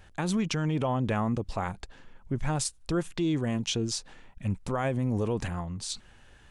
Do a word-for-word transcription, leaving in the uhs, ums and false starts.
As we journeyed on down the Platte, we passed thrifty ranches and thriving little towns.